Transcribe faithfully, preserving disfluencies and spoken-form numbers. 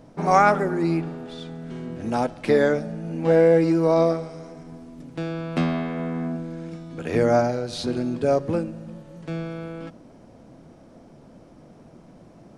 margaritas and not caring where you are. But here I sit in Dublin,